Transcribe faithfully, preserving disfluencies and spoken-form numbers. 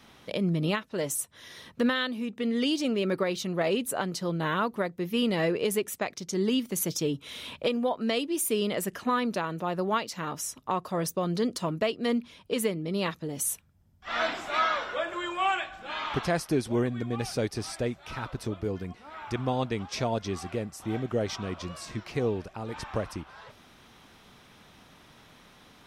in Minneapolis. The man who'd been leading the immigration raids until now, Greg Bovino, is expected to leave the city in what may be seen as a climb down by the White House. Our correspondent, Tom Bateman, is in Minneapolis. When do we want it? Protesters were in the Minnesota State Capitol building demanding charges against the immigration agents who killed Alex Pretty.